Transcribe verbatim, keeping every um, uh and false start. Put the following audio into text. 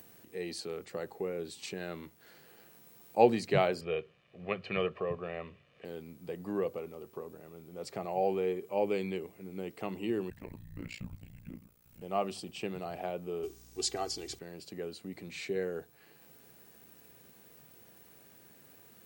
Asa, Triquez, Chim, all these guys that went to another program and they grew up at another program, and that's kind of all they all they knew. And then they come here and we come and obviously Chim and I had the Wisconsin experience together, so we can share